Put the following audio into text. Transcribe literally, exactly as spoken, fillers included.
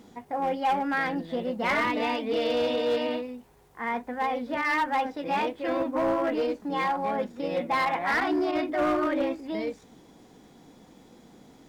Своя чередяя гель, отвожа слячу бурю, снялось и дар, а не дури свеч.